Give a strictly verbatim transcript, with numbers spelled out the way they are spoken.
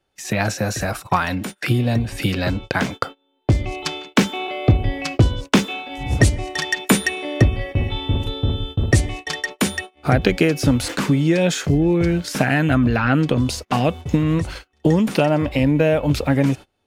sehr, sehr, sehr freuen. Vielen, vielen Dank. Heute geht es ums Queer, Schwul, Sein am Land, ums Outen und dann am Ende ums Organisieren.